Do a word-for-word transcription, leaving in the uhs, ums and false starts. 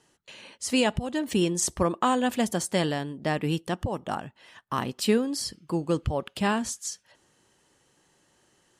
Sveapodden finns på de allra flesta ställen där du hittar poddar. iTunes, Google Podcasts,